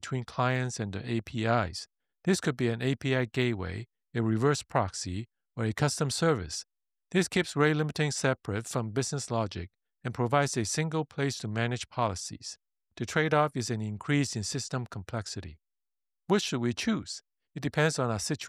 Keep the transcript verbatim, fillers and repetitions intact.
between clients and the A P Is. This could be an A P I gateway, a reverse proxy, or a custom service. This keeps rate limiting separate from business logic and provides a single place to manage policies. The trade-off is an increase in system complexity. Which should we choose? It depends on our situation.